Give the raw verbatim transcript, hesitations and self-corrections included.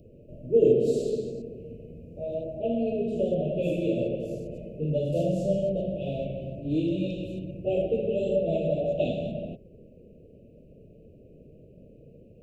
Roots are conventional materials in the concern of any particular point of time.